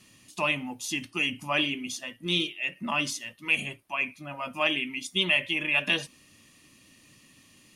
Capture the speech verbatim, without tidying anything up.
toimuksid kõik valimised nii, et naised, mehed paiknevad valimisnimekirjades.